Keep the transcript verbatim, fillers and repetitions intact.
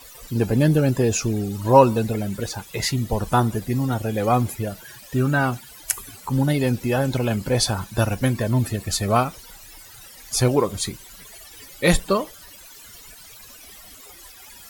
independientemente de su rol dentro de la empresa, es importante, tiene una relevancia, tiene una como una identidad dentro de la empresa, de repente anuncia que se va, seguro que sí. Esto